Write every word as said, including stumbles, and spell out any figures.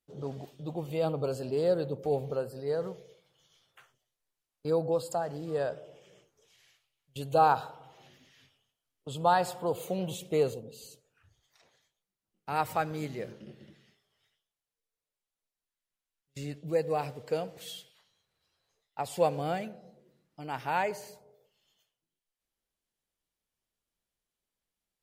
do, do governo brasileiro e do povo brasileiro, eu gostaria de dar os mais profundos pêsames à família de, do Eduardo Campos, à sua mãe, Ana Reis,